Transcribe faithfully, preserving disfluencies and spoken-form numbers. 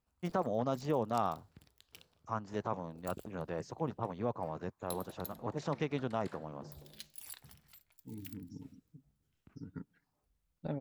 多分同じような感じで多分やってるので、そこに多分違和感は絶対私はな、私の経験上ないと思います。うんうんうん、なんか